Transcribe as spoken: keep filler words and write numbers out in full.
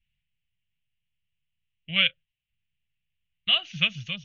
Ouais. Non, c'est ça, c'est ça.